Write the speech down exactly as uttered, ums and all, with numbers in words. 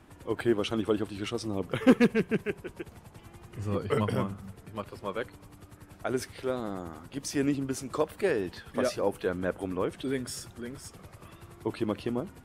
Okay, wahrscheinlich, weil ich auf dich geschossen habe. So, ich mach mal. Ich mach das mal weg. Alles klar. Gibt's hier nicht ein bisschen Kopfgeld, was ja. hier auf der Map rumläuft? Links, links. Okay, markier mal.